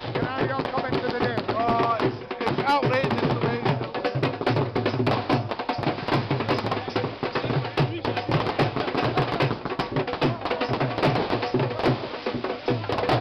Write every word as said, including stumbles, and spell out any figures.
Can I have your comment to the game? Oh, it's, it's outrageous the way it